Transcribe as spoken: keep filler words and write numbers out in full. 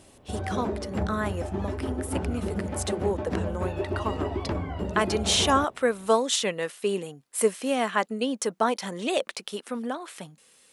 He cocked an eye of mocking significance toward the purloined Corot, and in sharp revulsion of feeling, Sophia had need to bite her lip to keep from laughing.